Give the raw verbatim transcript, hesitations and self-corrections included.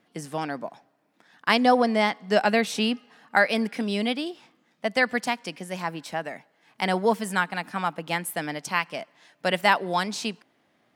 is vulnerable. I know when that the other sheep are in the community that they're protected because they have each other. And a wolf is not going to come up against them and attack it. But if that one sheep